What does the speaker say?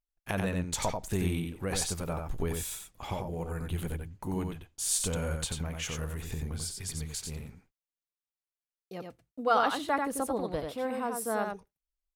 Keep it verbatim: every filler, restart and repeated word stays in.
and then top the rest of it up with hot water and give it a good stir to make sure everything was is mixed in. Yep. Well, I should back this up a little bit. Kira has uh,